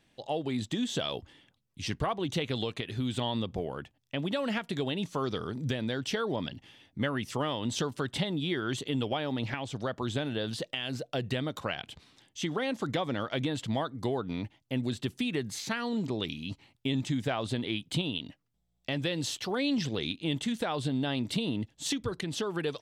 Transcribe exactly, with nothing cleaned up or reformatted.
always do so, you should probably take a look at who's on the board. And we don't have to go any further than their chairwoman. Mary Throne served for ten years in the Wyoming House of Representatives as a Democrat. She ran for governor against Mark Gordon and was defeated soundly in two thousand eighteen. And then, strangely, in two thousand nineteen, super conservative